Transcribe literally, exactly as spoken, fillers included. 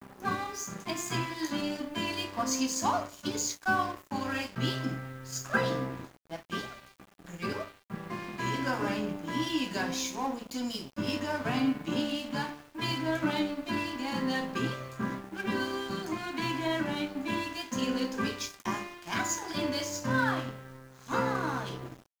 Roast a silly Billy, cause he sold his cow for a bean. Scream! The bean grew bigger and bigger. Show it to me. Bigger and bigger, bigger and bigger. The bean grew bigger and bigger till it reached a castle in the sky. High!